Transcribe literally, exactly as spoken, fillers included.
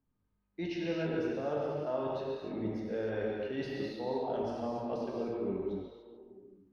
Each level starts out with a case to solve and some possible clues.